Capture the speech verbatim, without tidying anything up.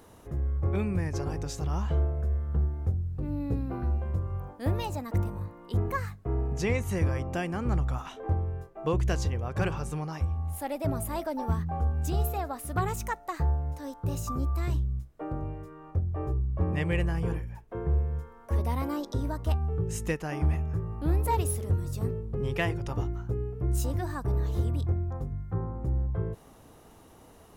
運命じゃないとしたら？うーん、運命じゃなくてもいっか。人生が一体何なのか僕たちに分かるはずもない。それでも最後には人生は素晴らしかったと言って死にたい。眠れない夜、くだらない言い訳、捨てた夢、うんざりする矛盾、苦い言葉、ちぐはぐな日々。